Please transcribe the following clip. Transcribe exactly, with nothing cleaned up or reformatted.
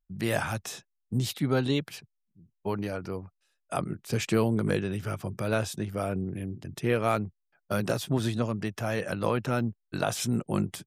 wer hat nicht überlebt? Wurden ja also Zerstörungen gemeldet, nicht wahr, vom Palast, nicht wahr, in, in Teheran. Das muss ich noch im Detail erläutern lassen und